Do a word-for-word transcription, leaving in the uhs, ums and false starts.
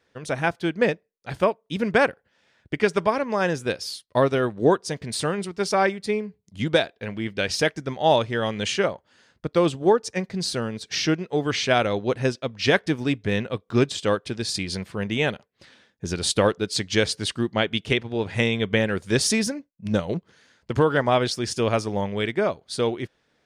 I have to admit, I felt even better. Because the bottom line is this. Are there warts and concerns with this I U team? You bet, and we've dissected them all here on the show. But those warts and concerns shouldn't overshadow what has objectively been a good start to the season for Indiana. Is it a start that suggests this group might be capable of hanging a banner this season? No. The program obviously still has a long way to go. So if